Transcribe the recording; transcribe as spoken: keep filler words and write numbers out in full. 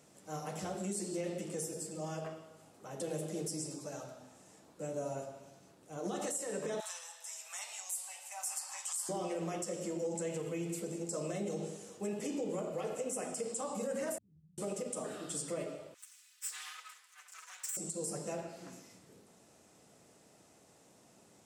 Uh, I can't use it yet because it's not, I don't have P M Cs in the cloud. But uh, uh, like I said about the, the manuals being thousands of pages long, and it might take you all day to read through the Intel manual, when people write, write things like TipTop, you don't have to run TipTop, which is great. So I like to see tools like that.